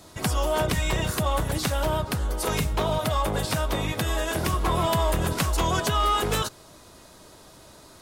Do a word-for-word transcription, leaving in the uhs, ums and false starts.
تو همه خواهشم، توی آرامشم،